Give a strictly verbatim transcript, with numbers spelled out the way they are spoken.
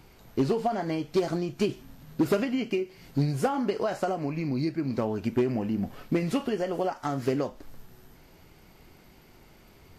ezofana na éternité. Donc ça veut dire que nzambe oya sala molimo yepe muta récupérer molimo mais nzoto ezali kola enveloppe